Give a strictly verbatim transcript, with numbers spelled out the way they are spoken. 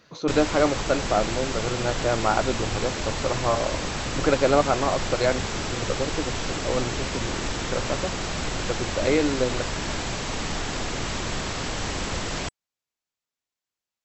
الأقصر ديّة حاجة مختلفة عنهم، ده غير إنها فيها معابد وحاجات، فبصراحة ممكن أكلمك عنها أكتر يعني في التخطيط بتاعتي، بس الأول نشوف الفكرة بتاعتك. أنت كنت قايل إنك